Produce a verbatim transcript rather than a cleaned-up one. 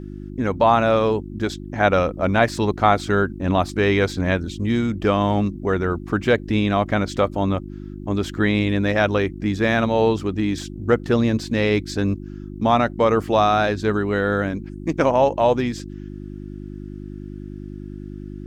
you know, Bono just had a, a nice little concert in Las Vegas and had this new dome where they're projecting all kind of stuff on the on the screen, and they had like these animals with these reptilian snakes and monarch butterflies everywhere, and you know all all these